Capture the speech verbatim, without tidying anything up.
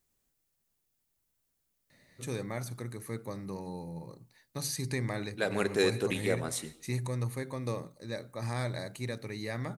ocho de marzo creo que fue cuando, no sé si estoy mal, La después me, me muerte de puedes corregir, Toriyama, sí. si es cuando fue cuando, la- ajá, la Akira Toriyama